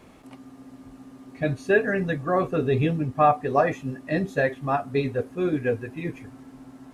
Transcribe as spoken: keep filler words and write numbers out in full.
Considering the growth of the human population, insects might be the food of the future.